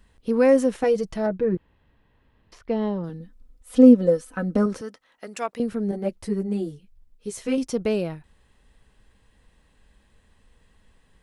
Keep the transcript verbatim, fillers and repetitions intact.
He wears a faded tarboot gown, sleeveless, unbelted, and dropping from the neck to the knee. His feet are bare.